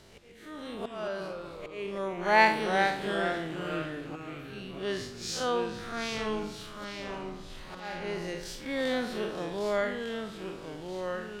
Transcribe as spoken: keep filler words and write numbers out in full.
was a miraculous journey. He was so transformed by his experience with the Lord.